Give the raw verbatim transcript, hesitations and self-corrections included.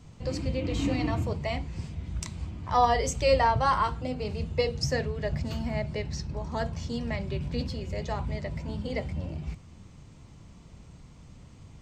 तो उसके लिए टिश्यू इनफ होते हैं। और इसके अलावा आपने बेबी पिप्स ज़रूर रखनी है। पिप्स बहुत ही मैंडेटरी चीज़ है जो आपने रखनी ही रखनी है।